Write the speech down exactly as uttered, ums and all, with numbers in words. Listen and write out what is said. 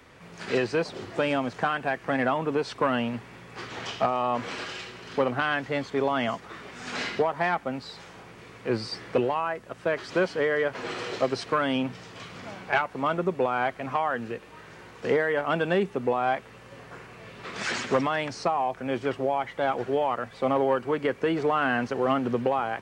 is this film is contact printed onto this screen uh, with a high-intensity lamp. What happens is the light affects this area of the screen out from under the black and hardens it. The area underneath the black remains soft and is just washed out with water. So in other words, we get these lines that were under the black.